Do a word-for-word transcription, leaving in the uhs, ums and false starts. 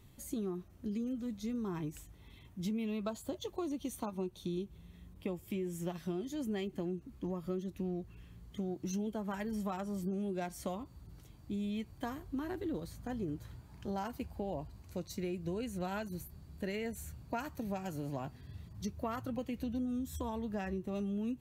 Assim, ó, lindo demais. Diminui bastante coisa que estavam aqui, que eu fiz arranjos, né? Então, o arranjo tu, tu junta vários vasos num lugar só. E tá maravilhoso, tá lindo. Lá ficou, ó, eu tirei dois vasos, três, quatro vasos lá. De quatro eu botei tudo num só lugar, então é muito